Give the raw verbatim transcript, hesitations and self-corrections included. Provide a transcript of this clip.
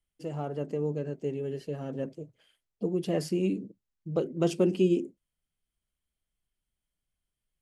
से हार जाते हैं, वो कहता है तेरी वजह से हार जाते हैं। तो कुछ ऐसी बचपन की